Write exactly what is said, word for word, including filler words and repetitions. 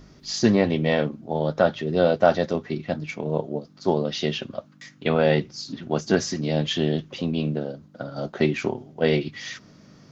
四年里面，我大觉得大家都可以看得出我做了些什么，因为我这四年是拼命的，呃，可以说为